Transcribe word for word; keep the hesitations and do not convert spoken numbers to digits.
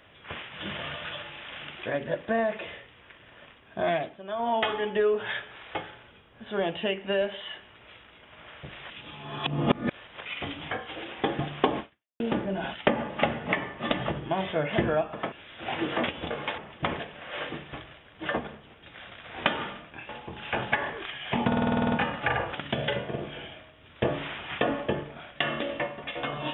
Drag that back. Alright, so now all we're going to do is we're going to take this we're going to mount our header up.